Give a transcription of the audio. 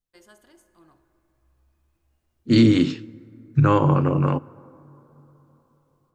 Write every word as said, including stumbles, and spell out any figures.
¿Desastres o no? Y no, no, no.